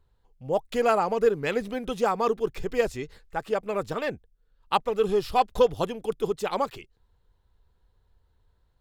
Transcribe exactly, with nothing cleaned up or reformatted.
মক্কেল আর আমাদের ম্যানেজমেণ্টও যে আমার ওপর ক্ষেপে আছে তা কি আপনারা জানেন? আপনাদের হয়ে সব ক্ষোভ হজম করতে হচ্ছে আমাকে।